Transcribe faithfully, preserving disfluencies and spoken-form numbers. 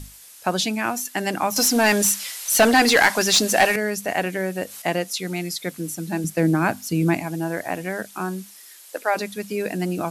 publishing house. And then also sometimes, sometimes your acquisitions editor is the editor that edits your manuscript, and sometimes they're not. So you might have another editor on the project with you. And then you also